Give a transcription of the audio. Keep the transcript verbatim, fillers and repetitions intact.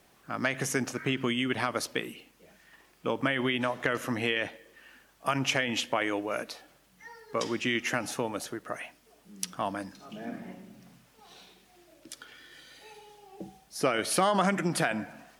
Uh, make us into the people you would have us be. Lord, may we not go from here unchanged by your word, but would you transform us, we pray. Amen. Amen. So, Psalm one hundred ten.